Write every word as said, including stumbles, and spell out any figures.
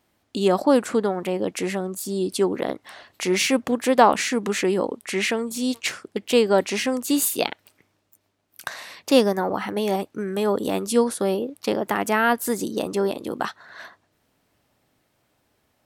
也会出动这个直升机救人，只是不知道是不是有直升机车这个直升机险。这个呢我还没研、嗯、没有研究，所以这个大家自己研究研究吧。